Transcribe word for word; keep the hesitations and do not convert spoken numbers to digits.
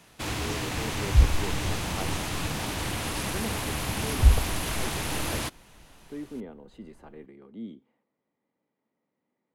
というふうにあの指示されるより、